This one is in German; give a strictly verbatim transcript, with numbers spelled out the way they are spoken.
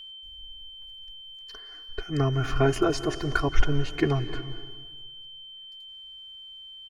Der Name Freisler ist auf dem Grabstein nicht genannt.